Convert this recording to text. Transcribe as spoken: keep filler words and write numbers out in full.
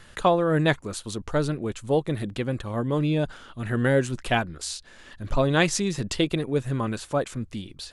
collar or necklace was a present which Vulcan had given to Harmonia on her marriage with Cadmus, and Polynices had taken it with him on his flight from Thebes.